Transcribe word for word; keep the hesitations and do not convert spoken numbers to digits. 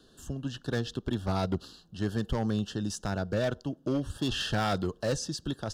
fundo de crédito privado, de eventualmente ele estar aberto ou fechado. Essa explicação